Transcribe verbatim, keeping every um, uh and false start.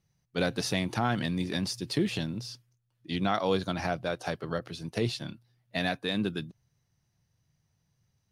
But at the same time, in these institutions, you're not always going to have that type of representation. And at the end of the day,